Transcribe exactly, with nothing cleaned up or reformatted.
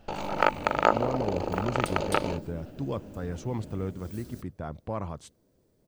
Maailmanlopun musiikin tekijöitä ja tuottajia. Suomesta löytyvät likipitäen parhaat